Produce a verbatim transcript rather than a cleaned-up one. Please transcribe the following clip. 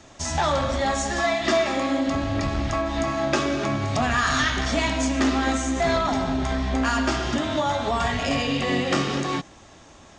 So just lately, when I catch myself, I do a one eighty.